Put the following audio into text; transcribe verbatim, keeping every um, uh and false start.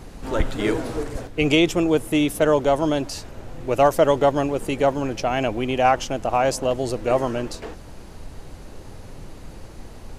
Like to you? Engagement with the federal government, with our federal government, with the government of China. We need action at the highest levels of government.